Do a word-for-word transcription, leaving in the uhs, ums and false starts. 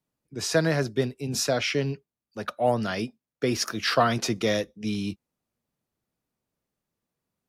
the Senate has been in session like all night, basically trying to get the